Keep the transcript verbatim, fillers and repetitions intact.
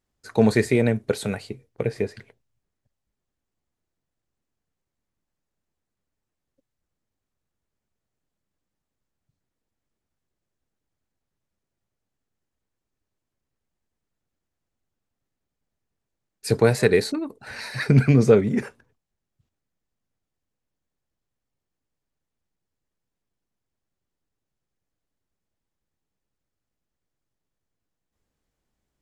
como si siguen en personaje, por así decirlo. ¿Se puede hacer eso? No, no sabía.